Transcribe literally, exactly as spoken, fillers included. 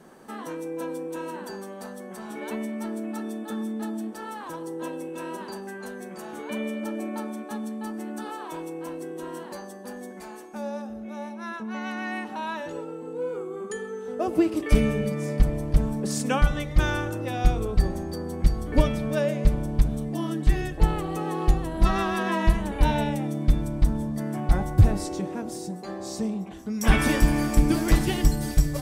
Of wicked deeds, a snarling man, yo, once way, wondered why I passed your house and seen the mountain, the region,